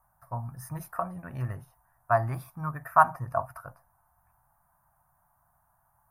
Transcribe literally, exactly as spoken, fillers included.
Spektrum ist nicht kontinuierlich, weil Licht nur gequantelt auftritt.